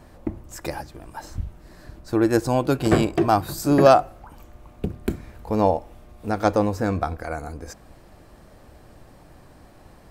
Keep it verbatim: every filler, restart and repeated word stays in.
つけ始めます。それでその時にまあ普通はこの中戸の旋盤からなんです。